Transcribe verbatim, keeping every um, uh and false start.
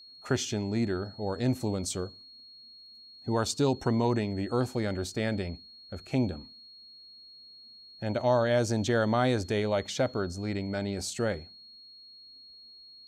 Christian leader or influencer who are still promoting the earthly understanding of kingdom and are, as in Jeremiah's day, like shepherds leading many astray.